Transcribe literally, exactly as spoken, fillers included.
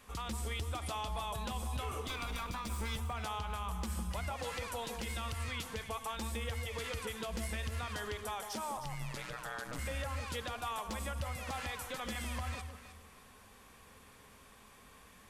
and sweet cassava. Nuff nuff yellow yam and sweet banana. What about the pumpkin and sweet pepper and the yaki where you tin up Saint America? Cha. The Yankee dada when you done collect, you remember this.